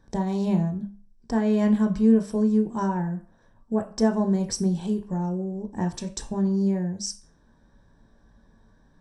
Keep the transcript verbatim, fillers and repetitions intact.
Diane, Diane, how beautiful you are. What devil makes me hate Raoul after twenty years?